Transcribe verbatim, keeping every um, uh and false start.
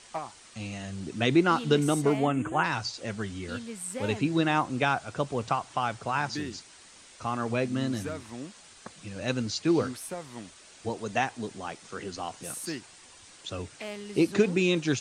Ah. And maybe not the number one class every year, but if he went out and got a couple of top five classes, Connor Wegman and you know Evan Stewart, what would that look like for his offense? So it could be interesting.